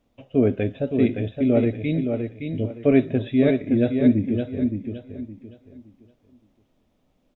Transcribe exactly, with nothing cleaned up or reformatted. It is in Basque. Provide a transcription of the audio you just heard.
Moztu eta itzati estiloarekin doktore tesiak idazten dituzte.